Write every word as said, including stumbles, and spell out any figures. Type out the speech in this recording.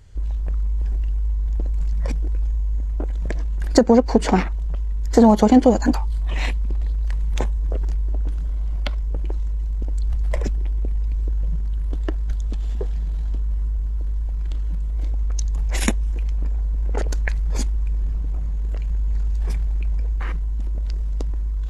这不是库存，这是我昨天做的蛋糕。